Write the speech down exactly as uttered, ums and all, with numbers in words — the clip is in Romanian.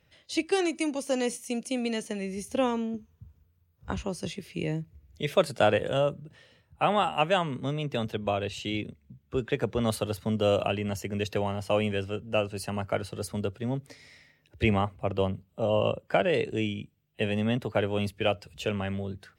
Și când e timpul să ne simțim bine, să ne distrăm, așa o să și fie. E foarte tare. Uh, acum aveam în minte o întrebare și p- cred că până o să răspundă Alina, se gândește Oana sau invers, dați-vă seama care o să răspundă primul. Prima, pardon. Uh, care e evenimentul care v-a inspirat cel mai mult